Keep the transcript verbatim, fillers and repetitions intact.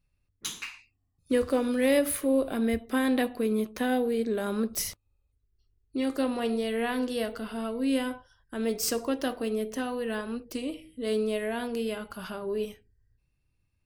Nyoka mrefu amepanda kwenye tawi la mti. Nyoka mwenye rangi ya kahawia amejisokota kwenye tawi la mti lenye rangi ya kahawia.